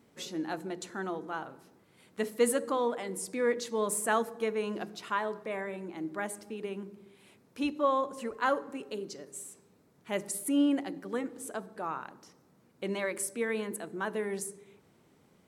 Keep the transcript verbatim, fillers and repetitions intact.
of maternal love, the physical and spiritual self-giving of childbearing and breastfeeding, people throughout the ages have seen a glimpse of God in their experience of mothers